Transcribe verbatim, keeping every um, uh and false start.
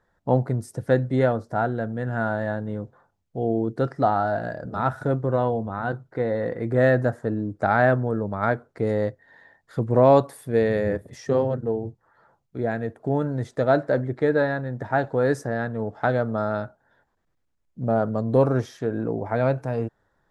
ممكن تستفاد بيها وتتعلم منها يعني، وتطلع معاك خبرة ومعاك إجادة في التعامل، ومعاك خبرات في في الشغل و- ويعني تكون اشتغلت قبل كده، يعني انت حاجة كويسة يعني، وحاجة ما ما ما نضرش ال- وحاجة انت